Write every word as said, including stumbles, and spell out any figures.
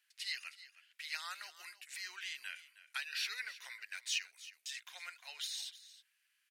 Piano und Violine. Eine schöne Kombination. Sie kommen aus